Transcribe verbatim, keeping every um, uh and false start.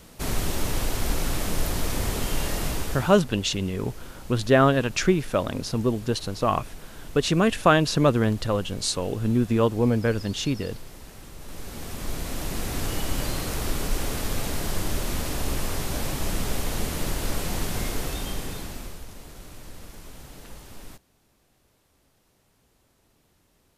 Her husband, she knew, was down at a tree felling some little distance off, but she might find some other intelligent soul who knew the old woman better than she did.